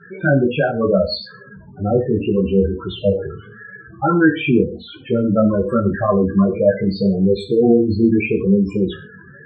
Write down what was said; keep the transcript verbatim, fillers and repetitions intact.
time to chat with us, and I think you'll enjoy the perspective. I'm Rick Shields, joined by my friend and colleague Mike Atkinson on this Stories, Leadership, and Influence